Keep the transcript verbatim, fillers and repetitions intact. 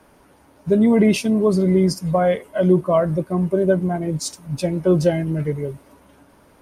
The new edition was released by Alucard, the company that managed Gentle Giant material.